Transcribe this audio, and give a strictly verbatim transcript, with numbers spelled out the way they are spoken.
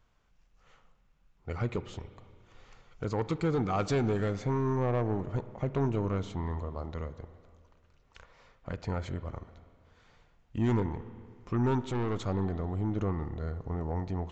내가 할 게 없으니까. 그래서 어떻게든 낮에 내가 생활하고 활동적으로 할 수 있는 걸 만들어야 됩니다. 화이팅 하시기 바랍니다. 이은혜님, 불면증으로 자는 게 너무 힘들었는데 오늘 웡디 목